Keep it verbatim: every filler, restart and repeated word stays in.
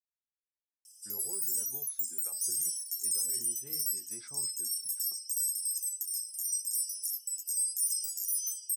Le rôle de la Bourse de Varsovie est d'organiser des échanges de titres.